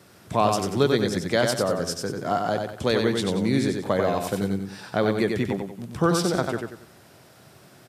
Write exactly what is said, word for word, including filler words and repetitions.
Positive Living as a guest artist. I, I'd play original music quite often, and I would get people, person after